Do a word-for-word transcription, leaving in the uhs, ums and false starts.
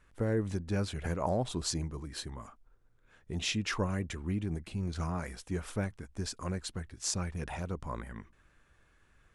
Fairy of the Desert had also seen Bellissima, and she tried to read in the king's eyes the effect that this unexpected sight had had upon him.